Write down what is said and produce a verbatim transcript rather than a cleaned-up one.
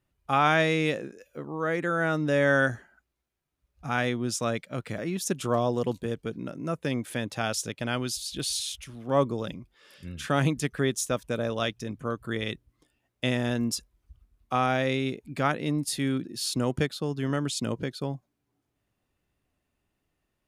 I right around there, I was like, okay, I used to draw a little bit, but n- nothing fantastic. And I was just struggling mm. trying to create stuff that I liked in Procreate. And I got into Snowpixel. Do you remember Snowpixel?